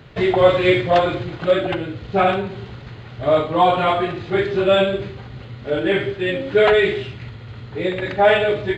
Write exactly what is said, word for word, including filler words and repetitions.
He was a Protestant clergyman's son, uh, brought up in Switzerland, uh, lived in Zurich, in the kind of